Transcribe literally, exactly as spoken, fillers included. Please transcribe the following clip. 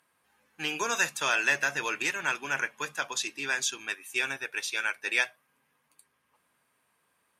Ninguno de estos atletas devolvieron alguna respuesta positiva en sus mediciones de presión arterial.